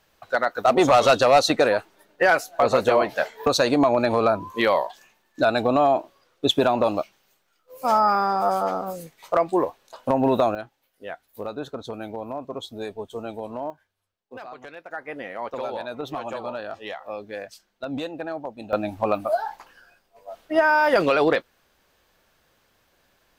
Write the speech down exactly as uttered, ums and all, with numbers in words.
Tapi bahasa Jawa siker ya? Ya, yes, bahasa, bahasa Jawa itu. Terus saya ini mau nenggolan. Iya. Dan nenggono wis pirang tahun, Pak? Ah, rong puluh. rong puluh tahun ya? Ya. Berarti kerja nenggono, terus di bojo nenggono. Nah, bojone teka kene, oh Jawa. Kene terus mau nenggono ya? Iya. Oke. Lan biyen kene apa pindah neng Holland, Pak? Ya, yang golek urip.